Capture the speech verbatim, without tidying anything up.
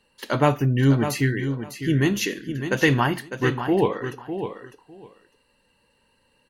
about the new about material. The new material. He mentioned, he mentioned that they might that record. They might record.